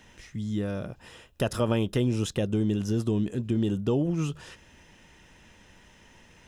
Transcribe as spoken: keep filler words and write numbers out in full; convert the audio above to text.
Puis euh, quatre-vingt-quinze jusqu'à deux mille dix deux mille douze.